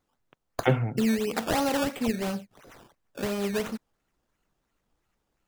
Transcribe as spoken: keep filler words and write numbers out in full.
Aham. E ela era incrível. Uh,